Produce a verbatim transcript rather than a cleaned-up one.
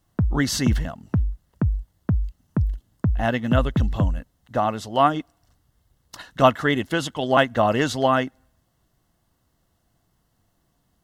receive him. Adding another component. God is light. God created physical light. God is light.